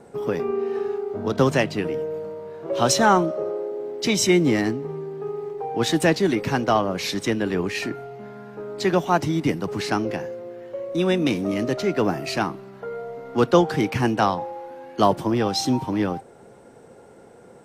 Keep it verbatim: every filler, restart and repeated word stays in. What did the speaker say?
会，我都在这里。好像这些年，我是在这里看到了时间的流逝。这个话题一点都不伤感，因为每年的这个晚上，我都可以看到老朋友、新朋友